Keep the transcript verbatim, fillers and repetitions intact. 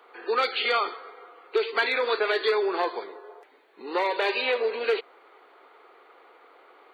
اونا کیان؟ دشمنی رو متوجه اونها کنید. ما بقیه وجود